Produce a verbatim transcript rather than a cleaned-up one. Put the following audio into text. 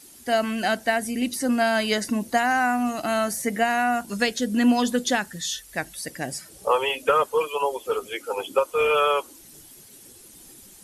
тази липса на яснота а, сега вече не можеш да чакаш, както се казва? Ами да, бързо много се развиха нещата.